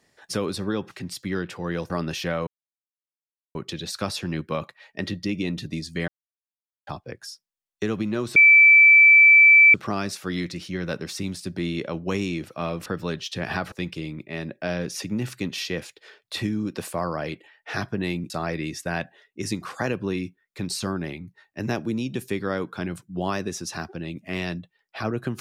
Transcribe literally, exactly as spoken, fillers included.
So it was a real conspiratorial on the show to discuss her new book and to dig into these very topics. It'll be no surprise for you to hear that there seems to be a wave of privilege to have thinking and a significant shift to the far right happening in societies that is incredibly concerning, and that we need to figure out kind of why this is happening and how to confront